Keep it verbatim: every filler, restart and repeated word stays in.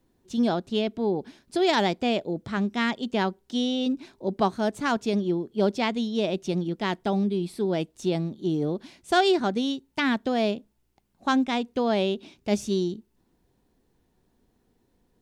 精油贴布主要内底有芳加一条根，有薄荷草精油、尤加利叶的精油，甲冬绿素的精油，所以互你大对、翻解对，就是